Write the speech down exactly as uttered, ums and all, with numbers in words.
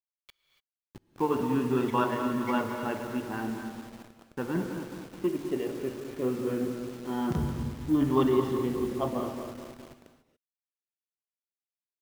Cause usual by and by five three and seven. Typically affect children and usually it is upper